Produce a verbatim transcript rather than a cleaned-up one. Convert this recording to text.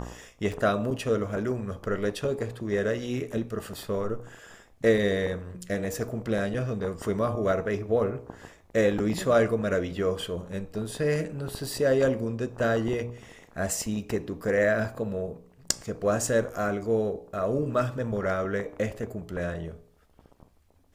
y estaban muchos de los alumnos, pero el hecho de que estuviera allí el profesor eh, en ese cumpleaños donde fuimos a jugar béisbol, eh, lo hizo algo maravilloso. Entonces, no sé si hay algún detalle así que tú creas como que pueda ser algo aún más memorable este cumpleaños.